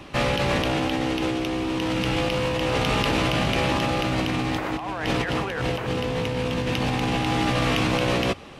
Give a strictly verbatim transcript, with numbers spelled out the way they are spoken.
All right, you're clear.